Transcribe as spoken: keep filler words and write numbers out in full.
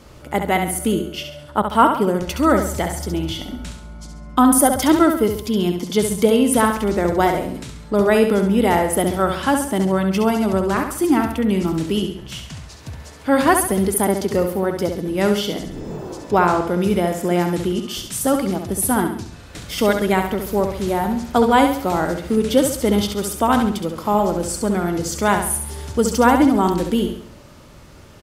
at Venice Beach, a popular tourist destination. On September fifteenth, just days after their wedding, Lorraine Bermudez and her husband were enjoying a relaxing afternoon on the beach. Her husband decided to go for a dip in the ocean, while Bermudez lay on the beach soaking up the sun. Shortly after four p m, a lifeguard who had just finished responding to a call of a swimmer in distress was driving along the beach.